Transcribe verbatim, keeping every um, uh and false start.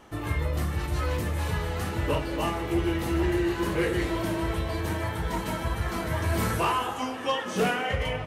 Dat baarmoeder heen. Maar toen kwam zij.